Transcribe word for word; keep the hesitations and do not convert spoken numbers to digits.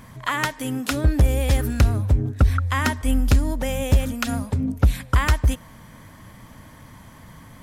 I think you never know. I think you barely know. I think